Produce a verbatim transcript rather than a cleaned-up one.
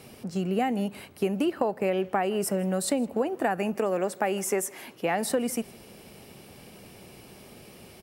Giuliani, quien dijo que el país no se encuentra dentro de los países que han solicitado